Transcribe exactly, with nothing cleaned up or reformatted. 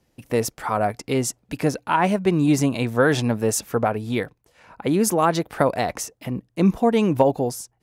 this product is because I have been using a version of this for about a year. I use Logic Pro X, and importing vocals